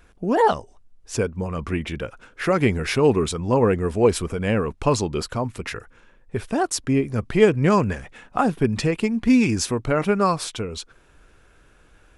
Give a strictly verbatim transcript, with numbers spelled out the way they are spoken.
"Well," said Monna Brigida, shrugging her shoulders and lowering her voice with an air of puzzled discomfiture, "if that's being a Piagnone, I've been taking peas for Paternosters."